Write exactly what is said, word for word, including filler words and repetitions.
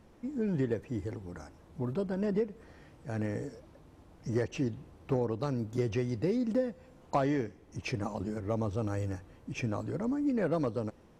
Ünzile fihil Kur'an. Burada da nedir? Yani gerçi doğrudan geceyi değil de ayı içine alıyor. Ramazan ayını içine alıyor ama yine Ramazan